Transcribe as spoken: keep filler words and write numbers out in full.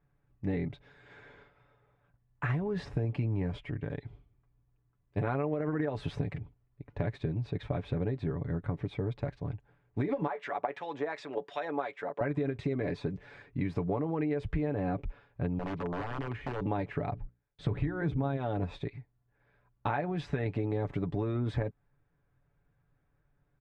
names. I was thinking yesterday, and I don't know what everybody else was thinking. You can text in six five seven eight zero, Air Comfort Service text line. Leave a mic drop. I told Jackson we'll play a mic drop right at the end of T M A. I said, use the one oh one E S P N app and leave a Rhino Shield mic drop. So here is my honesty. I was thinking after the Blues had